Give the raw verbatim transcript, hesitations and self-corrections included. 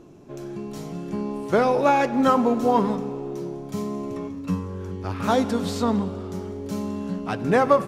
Felt like number one, the height of summer. I'd never